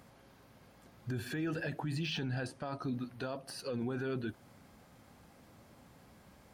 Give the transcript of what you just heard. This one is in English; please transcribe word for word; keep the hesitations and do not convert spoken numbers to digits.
The failed acquisition has sparked doubts on whether the